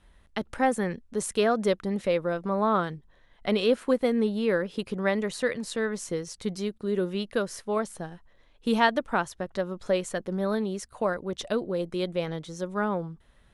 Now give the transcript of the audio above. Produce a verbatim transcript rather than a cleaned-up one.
At present, the scale dipped in favor of Milan, and if within the year he could render certain services to Duke Ludovico Sforza, he had the prospect of a place at the Milanese court which outweighed the advantages of Rome.